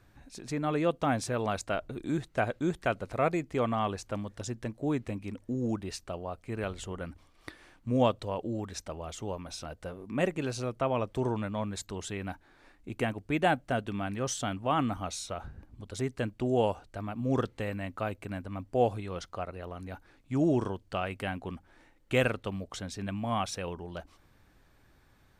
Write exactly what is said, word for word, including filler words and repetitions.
Siinä oli jotain sellaista yhtä, yhtäältä traditionaalista, mutta sitten kuitenkin uudistavaa, kirjallisuuden muotoa uudistavaa Suomessa. Että merkillisellä tavalla Turunen onnistuu siinä ikään kuin pidättäytymään jossain vanhassa, mutta sitten tuo tämä murteineen kaikkineen tämän Pohjois-Karjalan ja juurruttaa ikään kuin kertomuksen sinne maaseudulle.